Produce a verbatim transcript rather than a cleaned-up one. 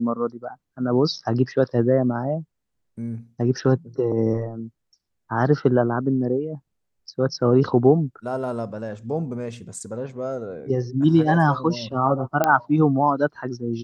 المرة دي بقى أنا بص هجيب شوية هدايا معايا. مم. هجيب شوية آه، عارف الألعاب النارية، شوية صواريخ وبومب. لا لا لا، بلاش بومب، ماشي بس بلاش بقى يا زميلي حاجة أنا فيها هخش نار. أقعد أفرقع فيهم وأقعد أضحك زي